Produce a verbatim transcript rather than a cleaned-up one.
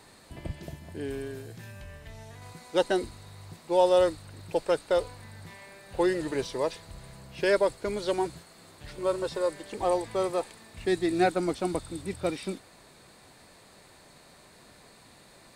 Ee, zaten doğal olarak toprakta koyun gübresi var. Şeye baktığımız zaman şunlar mesela dikim aralıkları da şey değil. Nereden baksan bakın bir karışın